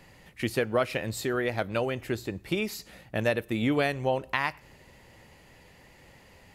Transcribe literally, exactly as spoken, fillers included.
She said Russia and Syria have no interest in peace and that if the U N won't act,